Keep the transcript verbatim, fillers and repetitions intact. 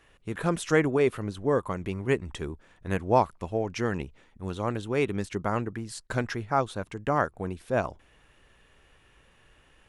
He had come straight away from his work on being written to, and had walked the whole journey, and was on his way to Mister Bounderby's country house after dark when he fell.